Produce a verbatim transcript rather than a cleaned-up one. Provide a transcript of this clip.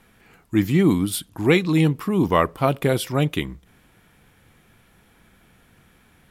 Reviews greatly improve our podcast ranking.